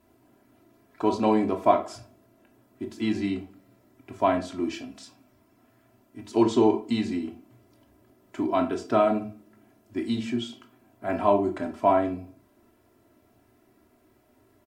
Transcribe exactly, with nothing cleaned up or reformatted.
Because knowing the facts, it's easy to find solutions. It's also easy to understand the issues and how we can find